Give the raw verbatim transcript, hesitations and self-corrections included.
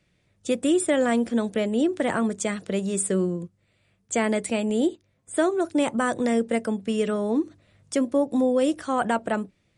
ជាទីស្រឡាញ់ក្នុងព្រះនាមព្រះអង្គម្ចាស់ព្រះយេស៊ូវចានៅថ្ងៃនេះសូមលោកអ្នកបើកនៅព្រះគម្ពីររ៉ូមជំពូកមួយខដប់ប្រាំ